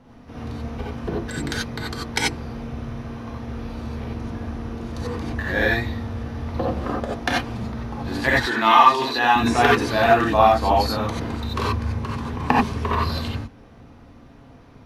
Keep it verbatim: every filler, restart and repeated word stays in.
Okay. There's extra nozzles down inside this battery box also.